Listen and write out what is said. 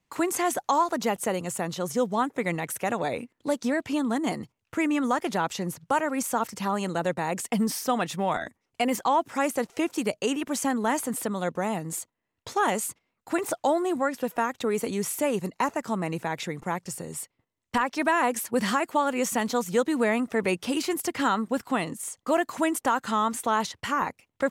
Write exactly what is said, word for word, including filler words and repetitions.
Quince has all the jet-setting essentials you'll want for your next getaway, like European linen, premium luggage options, buttery soft Italian leather bags, and so much more. And is all priced at fifty to eighty percent less than similar brands. Plus, Quince only works with factories that use safe and ethical manufacturing practices. Pack your bags with high-quality essentials you'll be wearing for vacations to come with Quince. Go to quince.com slash pack for